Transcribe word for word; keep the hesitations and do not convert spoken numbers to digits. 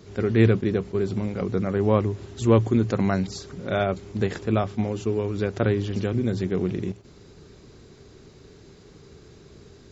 تر ډیره بریده پورې زمونږ او د نړیوالو ځواکونو ترمنځ د اختلاف موضوع او زیاتره یې جنجالونه زېږولي دي.